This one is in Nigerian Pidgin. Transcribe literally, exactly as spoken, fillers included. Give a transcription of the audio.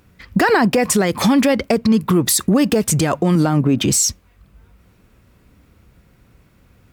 Ghana get like one hundred ethnic groups wey get their own languages.